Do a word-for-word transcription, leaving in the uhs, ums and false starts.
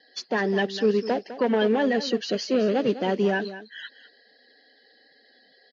tant l'absurditat com el mal de successió hereditària